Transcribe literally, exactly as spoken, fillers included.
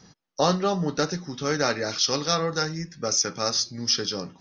آن را مدت کوتاهی در یخچال قرار دهید و سپس نوشجان کنید.